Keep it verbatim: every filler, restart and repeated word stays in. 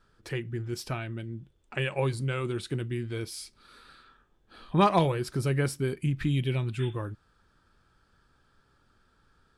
take me this time. And I always know there's going to be this, well, not always, because I guess the E P you did on the Jewel Garden.